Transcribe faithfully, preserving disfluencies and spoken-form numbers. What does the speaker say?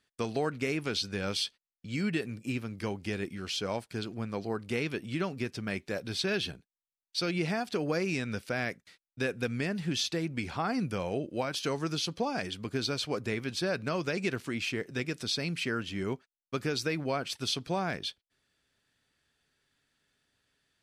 The Lord gave us this. You didn't even go get it yourself, because when the Lord gave it, you don't get to make that decision. So you have to weigh in the fact that the men who stayed behind, though, watched over the supplies, because that's what David said. No, they get a free share. They get the same share as you because they watched the supplies.